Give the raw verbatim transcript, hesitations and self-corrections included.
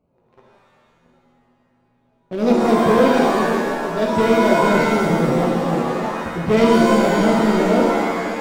And it looks like that data, that data is going to come